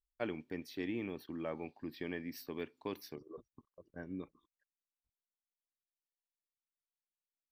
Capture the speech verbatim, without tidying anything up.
Ale, un pensierino sulla conclusione di sto percorso che lo sto facendo.